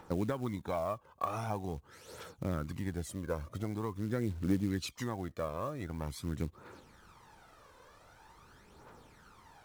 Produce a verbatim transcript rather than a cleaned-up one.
오다 보니까 아 하고 아, 느끼게 됐습니다. 그 정도로 굉장히 라디오에 집중하고 있다 이런 말씀을 좀